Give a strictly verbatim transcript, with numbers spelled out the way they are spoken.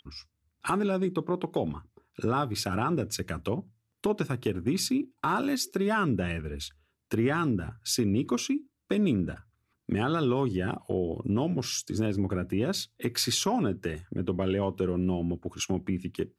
Αν δηλαδή το πρώτο κόμμα λάβει σαράντα τοις εκατό, τότε θα κερδίσει άλλες τριάντα έδρες. τριάντα συν είκοσι, πενήντα. Με άλλα λόγια, ο νόμος της Νέας Δημοκρατίας εξισώνεται με τον παλαιότερο νόμο που χρησιμοποιήθηκε